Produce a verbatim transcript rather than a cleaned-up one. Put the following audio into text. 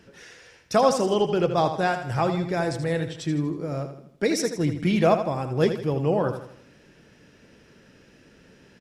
Tell us a little bit about that and how you guys managed to uh, basically beat up on Lakeville North.